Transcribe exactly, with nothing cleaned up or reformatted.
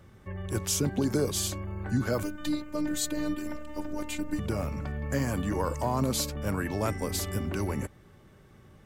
It's simply this. You have a deep understanding of what should be done, and you are honest and relentless in doing it.